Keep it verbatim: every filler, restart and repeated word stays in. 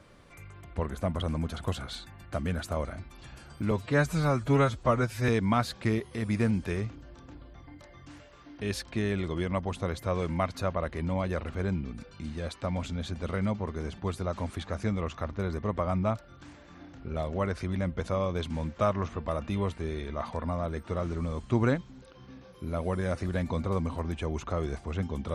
porque están pasando muchas cosas, también hasta ahora, ¿eh? Lo que a estas alturas parece más que evidente es que el gobierno ha puesto al Estado en marcha para que no haya referéndum. Y ya estamos en ese terreno porque después de la confiscación de los carteles de propaganda, la Guardia Civil ha empezado a desmontar los preparativos de la jornada electoral del uno de octubre. La Guardia Civil ha encontrado, mejor dicho, ha buscado y después ha encontrado